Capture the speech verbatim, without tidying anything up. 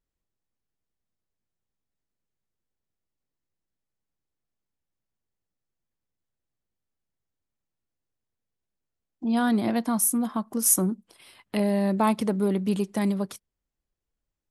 Yani evet, aslında haklısın. Ee, belki de böyle birlikte hani vakit